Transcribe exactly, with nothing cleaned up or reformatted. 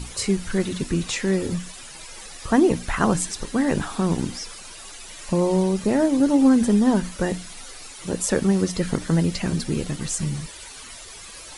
Too pretty to be true. Plenty of palaces, but where are the homes? Oh, there are little ones enough, but well, it certainly was different from any towns we had ever seen.